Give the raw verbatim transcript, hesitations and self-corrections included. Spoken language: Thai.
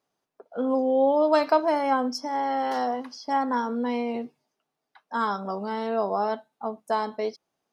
รู้ มันก็พยายามแช่ แช่น้ำในอ่างแล้วไง แบบว่าเอาจานไป